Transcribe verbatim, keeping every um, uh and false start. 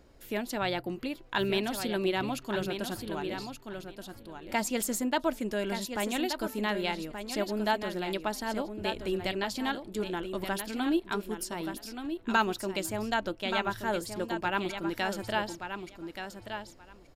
se vaya a cumplir, al menos si lo miramos con los datos actuales. Casi el sesenta por ciento de los españoles cocina a diario, según datos del año pasado de The International Journal of Gastronomy and Food Science. Vamos, que aunque sea un dato que haya bajado si lo comparamos con décadas atrás,